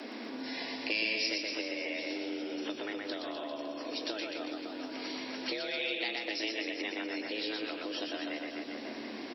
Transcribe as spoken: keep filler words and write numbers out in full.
que es este, un documento histórico que hoy la expresidenta Cristina Fernández de Kirchner lo puso sobre